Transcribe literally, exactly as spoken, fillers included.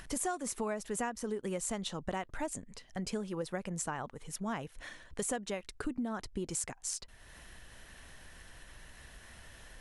To sell this forest was absolutely essential, but at present, until he was reconciled with his wife, the subject could not be discussed.